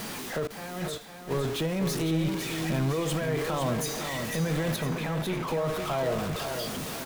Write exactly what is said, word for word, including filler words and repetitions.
Her parents were James E. and Rosemary Collins, immigrants from County Cork, Ireland.